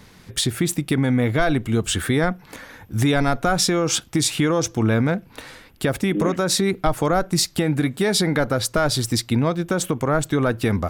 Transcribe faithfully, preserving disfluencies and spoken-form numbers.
Ψηφίστηκε με μεγάλη πλειοψηφία, διανατάσεως της χειρός που λέμε, και αυτή η πρόταση αφορά τις κεντρικές εγκαταστάσεις της κοινότητας στο προάστιο Λακέμπα.